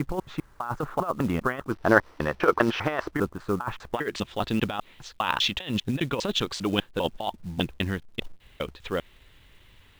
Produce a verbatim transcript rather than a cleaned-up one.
pulled she glass of flat Indian brand with enter and it took and she has spirit the so dash spirits of flattened about splash she turned and there goes such hooks to win the pop in her throat.